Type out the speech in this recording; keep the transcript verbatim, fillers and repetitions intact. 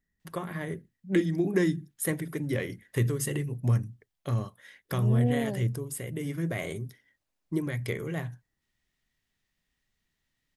có ai đi muốn đi xem phim kinh dị thì tôi sẽ đi một mình. ờ Còn ngoài ra thì Ồ. tôi sẽ đi với bạn, nhưng mà kiểu là